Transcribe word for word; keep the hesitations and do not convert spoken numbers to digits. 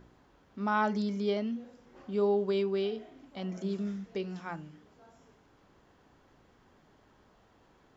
Mah Li Lian, Yeo Wei Wei and Lim Peng Han.